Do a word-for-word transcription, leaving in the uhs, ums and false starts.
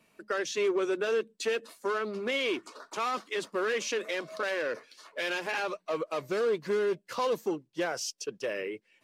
Garcia with another tip from me. Talk, inspiration, and prayer. And I have a, a very good, colorful guest today.